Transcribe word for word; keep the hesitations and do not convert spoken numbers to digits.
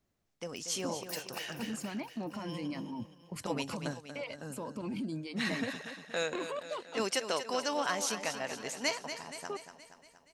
でも一応ちょっと私はねもう完全にあのお布団をかぶってそう透明人間になる。でもちょっと子供安心感があるんですね、お母さん。